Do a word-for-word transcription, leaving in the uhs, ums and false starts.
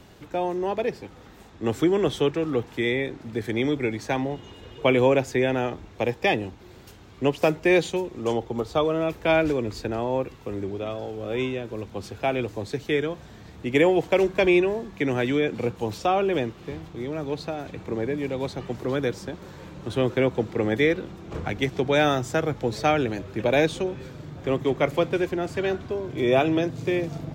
el mercado no aparece. No fuimos nosotros los que definimos y priorizamos cuáles obras se iban a, para este año. No obstante eso, lo hemos conversado con el alcalde, con el senador, con el diputado Badilla, con los concejales, los consejeros, y queremos buscar un camino que nos ayude responsablemente, porque una cosa es prometer y otra cosa es comprometerse. Nosotros queremos comprometer a que esto pueda avanzar responsablemente, y para eso tenemos que buscar fuentes de financiamiento, idealmente